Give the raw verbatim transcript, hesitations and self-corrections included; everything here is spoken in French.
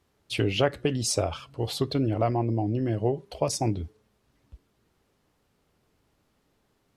Monsieur Jacques Pélissard, pour soutenir l'amendement numéro trois cent deux.